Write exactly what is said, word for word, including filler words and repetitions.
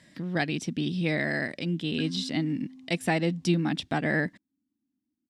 ready to be here, engaged and excited, do much better.